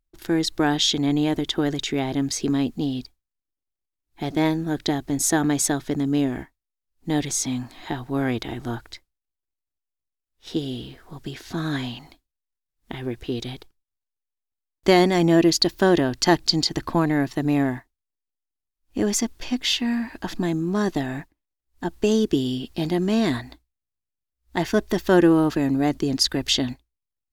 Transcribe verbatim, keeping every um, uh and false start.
for his brush and any other toiletry items he might need. I then looked up and saw myself in the mirror, noticing how worried I looked. "He will be fine," I repeated. Then I noticed a photo tucked into the corner of the mirror. It was a picture of my mother, a baby, and a man. I flipped the photo over and read the inscription.